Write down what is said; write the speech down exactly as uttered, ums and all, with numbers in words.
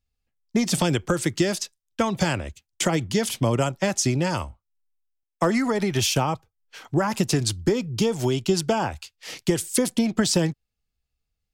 Need to find the perfect gift? Don't panic. Try gift mode on Etsy now. Are you ready to shop? Rakuten's Big Give Week is back. Get fifteen percent